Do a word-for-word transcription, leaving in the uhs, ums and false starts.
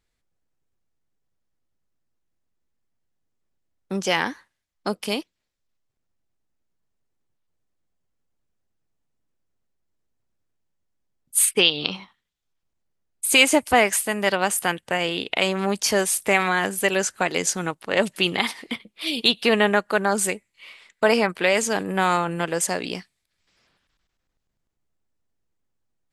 Ya, ok. Sí, sí se puede extender bastante ahí. Hay muchos temas de los cuales uno puede opinar y que uno no conoce. Por ejemplo, eso no, no lo sabía.